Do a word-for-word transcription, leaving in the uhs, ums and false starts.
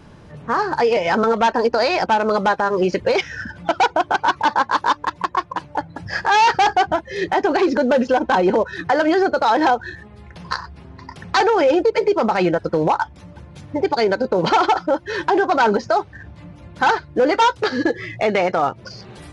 Ha? Ay, ay, ang mga batang ito eh, parang mga batang isip eh. Eto guys, good vibes lang tayo. Alam niyo, sa totoo lang, ano eh, hindi, hindi pa ba kayo natutuwa? Hindi pa kayo natutuwa? Ano pa ba ang gusto? Ha? Lollipop? And then, ito.